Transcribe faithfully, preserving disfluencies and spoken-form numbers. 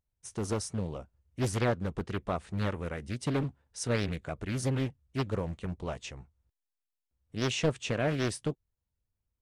Ста заснула, изрядно потрепав нервы родителям своими капризами и громким плачем. Еще вчера ей стук